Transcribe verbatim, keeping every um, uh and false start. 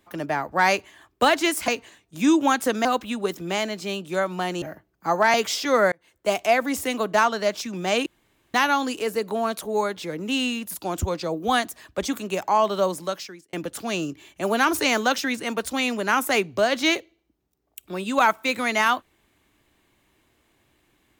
talking about, right? Budgets, hey, you want to help you with managing your money. All right. Make sure that every single dollar that you make, not only is it going towards your needs, it's going towards your wants, but you can get all of those luxuries in between. And when I'm saying luxuries in between, when I say budget, when you are figuring out